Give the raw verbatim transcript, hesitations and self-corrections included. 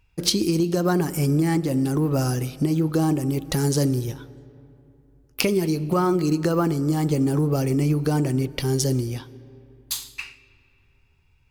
ki erigabana ennyanja Nalubaale ne Uganda ne Tanzania? Kenya ly'eggwanga erigabana ennyanja Nalubaale ne Uganda ne Tanzania.